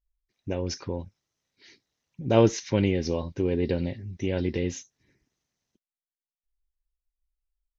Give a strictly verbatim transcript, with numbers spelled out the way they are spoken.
That was cool. That was funny as well, the way they done it in the early days.